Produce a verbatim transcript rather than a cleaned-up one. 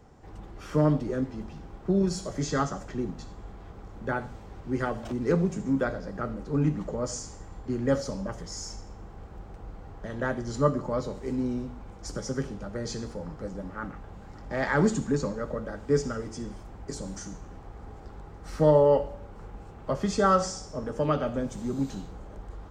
from the M P P, whose officials have claimed that we have been able to do that as a government only because they left some buffers, and that it is not because of any specific intervention from President Mahama. Uh, I wish to place on record that this narrative is untrue. For officials of the former government to be able to